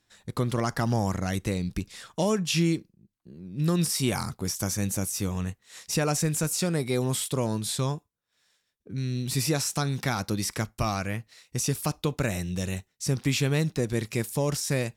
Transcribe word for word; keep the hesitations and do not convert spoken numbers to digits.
e contro la camorra ai tempi. Oggi non si ha questa sensazione, si ha la sensazione che uno stronzo mh, si sia stancato di scappare e si è fatto prendere semplicemente perché forse